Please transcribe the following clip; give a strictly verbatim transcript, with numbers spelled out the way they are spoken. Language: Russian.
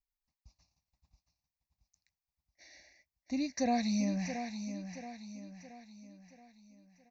Три королевы.